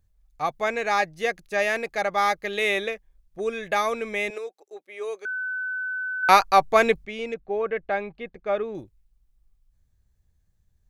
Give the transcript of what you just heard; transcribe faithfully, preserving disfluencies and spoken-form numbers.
अपन राज्यक चयन करबाक लेल पुल डाउन मेनूक उपयोग करू आ अपन पिन कोड टङ्कित करू।